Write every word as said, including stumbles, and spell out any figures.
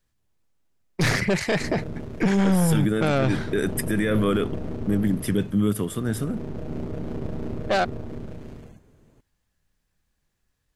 Sürgün Ha. ettikleri, ettikleri yer böyle ne bileyim Tibet Tibet olsa neyse de. Ya